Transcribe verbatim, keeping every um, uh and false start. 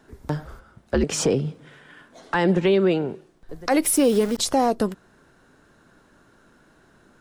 Алексей, I am dreaming. Алексей, я мечтаю о том,